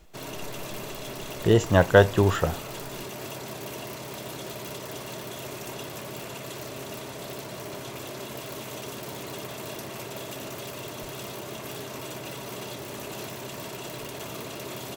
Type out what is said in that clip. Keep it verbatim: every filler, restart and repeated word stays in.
песня катюша.